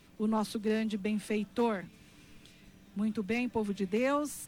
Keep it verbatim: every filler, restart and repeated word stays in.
o nosso grande benfeitor. Muito bem, povo de Deus,